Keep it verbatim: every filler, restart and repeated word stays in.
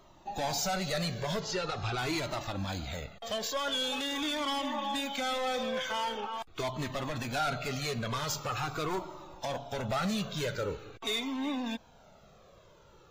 कौसर यानी बहुत ज्यादा भलाई अता फरमाई है। फसल्लि लिरब्बिका वन्हर, तो अपने परवरदिगार के लिए नमाज पढ़ा करो और कुर्बानी किया करो।